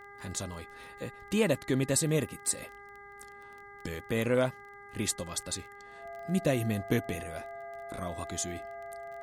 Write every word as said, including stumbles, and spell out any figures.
hän sanoi. Tiedätkö, mitä se merkitsee? Pöperöä, Risto vastasi. Mitä ihmeen pöperöä? Rauha kysyi.